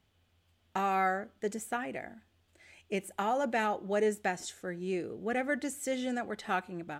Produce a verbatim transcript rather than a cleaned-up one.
are the decider. It's all about what is best for you. Whatever decision that we're talking about,